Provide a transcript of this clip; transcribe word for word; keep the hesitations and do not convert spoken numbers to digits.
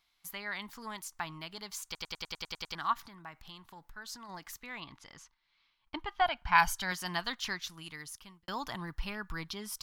They are influenced by negative states and often by painful personal experiences. Empathetic pastors and other church leaders can build and repair bridges